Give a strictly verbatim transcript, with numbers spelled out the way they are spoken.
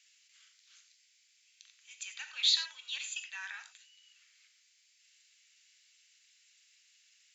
Где такой шалунья всегда рад.